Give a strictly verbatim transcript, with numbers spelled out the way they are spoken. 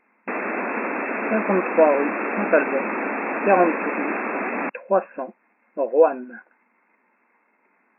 cinquante-trois rue Saint-Albert, quarante-six mille trois cents Roanne.